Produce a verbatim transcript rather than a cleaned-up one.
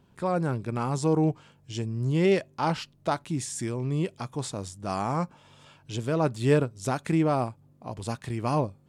Kláňam k názoru, že nie je až taký silný, ako sa zdá, že veľa dier zakrýva, alebo zakrýval